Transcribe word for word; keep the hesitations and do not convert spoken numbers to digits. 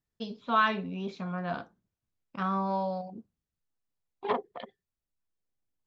抓鱼什么的，然后